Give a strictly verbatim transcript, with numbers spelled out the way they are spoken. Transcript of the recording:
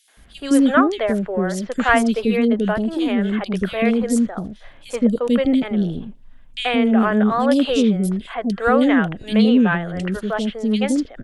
He was not, therefore, surprised to hear that Buckingham had declared himself his open enemy, and on all occasions had thrown out many violent reflections against him.